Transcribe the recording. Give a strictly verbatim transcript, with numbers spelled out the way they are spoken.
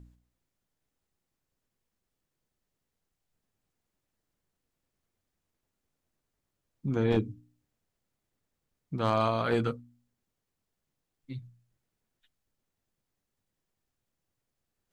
ده ايه ده؟ ده ايه ده؟